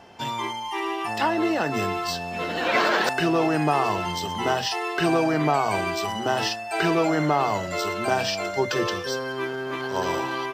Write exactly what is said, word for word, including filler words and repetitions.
Tiny onions. Pillowy mounds of mashed, pillowy mounds of mashed, pillowy mounds of mashed potatoes. Oh.